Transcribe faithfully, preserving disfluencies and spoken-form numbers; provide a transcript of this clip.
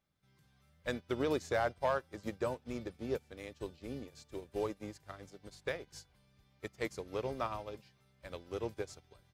And the really sad part is you don't need to be a financial genius to avoid these kinds of mistakes. It takes a little knowledge and a little discipline.